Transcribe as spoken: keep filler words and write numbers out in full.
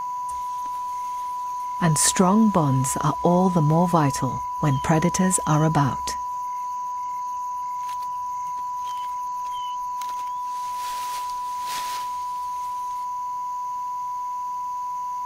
And strong bonds are all the more vital when predators are about.